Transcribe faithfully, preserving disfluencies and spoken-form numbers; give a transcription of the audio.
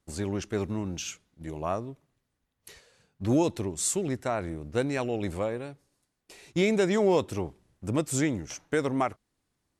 e Luís Pedro Nunes de um lado, do outro, solitário, Daniel Oliveira, e ainda de um outro, de Matosinhos, Pedro Marques